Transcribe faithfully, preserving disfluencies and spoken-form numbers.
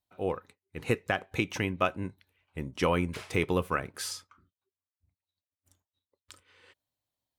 org and hit that Patreon button and join the table of ranks.